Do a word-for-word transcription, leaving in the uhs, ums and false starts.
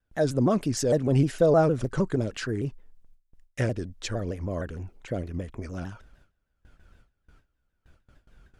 as the monkey said when he fell out of the coconut tree," added Charlie Martin, trying to make me laugh.